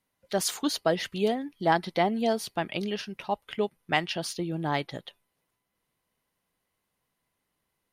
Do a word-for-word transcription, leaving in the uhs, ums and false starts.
Das Fußballspielen lernte Daniels beim englischen Topklub Manchester United.